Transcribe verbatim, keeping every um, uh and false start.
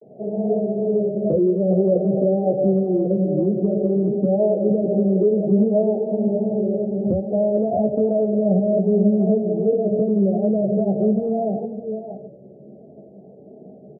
فإذا هو بشاة ميتة سائلة بإذنها فقال أترون هذه هجرة على صاحبها